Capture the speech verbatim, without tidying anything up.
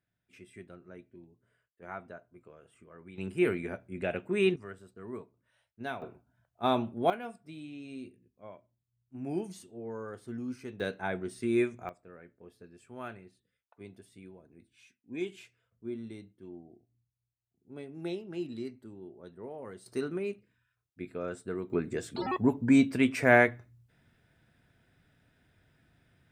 which is you don't like to to have that because you are winning here. You ha- you got a queen versus the rook. Now, um, one of the uh, moves or solution that I received after I posted this one is queen to c one, which which will lead to may may, may lead to a draw or a stalemate because the rook will just go rook b three check.